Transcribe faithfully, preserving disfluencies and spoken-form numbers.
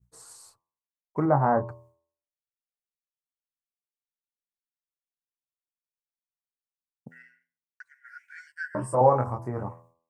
كل حاجة. صواني خطيرة.